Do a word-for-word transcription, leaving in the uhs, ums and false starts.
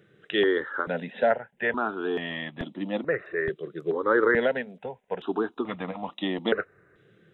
que analizar temas de, del primer mes, eh, porque como no hay reglamento, por supuesto que tenemos que ver